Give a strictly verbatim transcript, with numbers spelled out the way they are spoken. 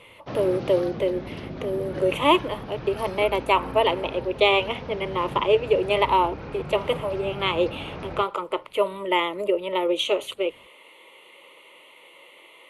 Từ từ từ từ người khác nữa, ở điển hình đây là chồng với lại mẹ của Trang á, cho nên là phải ví dụ như là, ờ, trong cái thời gian này, con còn tập trung làm ví dụ như là research về